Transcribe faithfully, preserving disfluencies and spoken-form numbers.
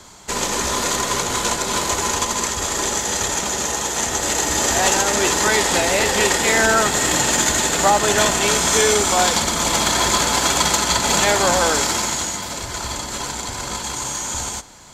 And I always scrape the edges here. Probably don't need to, but never hurts.